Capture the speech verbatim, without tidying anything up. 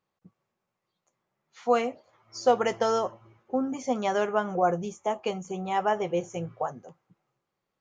Fue, sobre todo, un diseñador vanguardista que enseñaba de vez en cuando.